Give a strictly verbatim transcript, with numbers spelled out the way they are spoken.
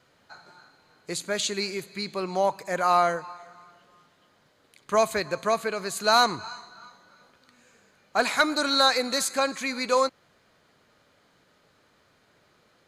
especially if people mock at our Prophet, the Prophet of Islam. Alhamdulillah, in this country we don't